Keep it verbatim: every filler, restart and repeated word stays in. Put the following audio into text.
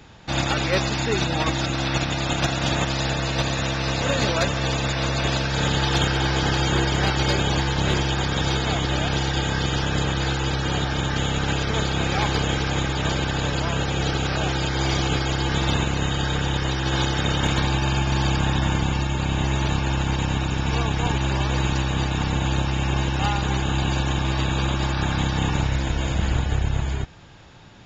I've yet to see one. But anyway.